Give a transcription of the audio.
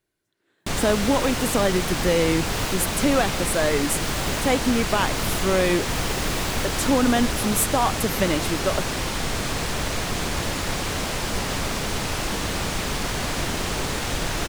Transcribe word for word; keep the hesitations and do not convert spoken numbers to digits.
So what we've decided to do is two episodes, taking you back through the tournament from start to finish. We've got a